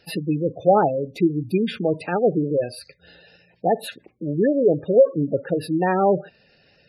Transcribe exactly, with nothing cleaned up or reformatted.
to be required to reduce mortality risk. That's really important because now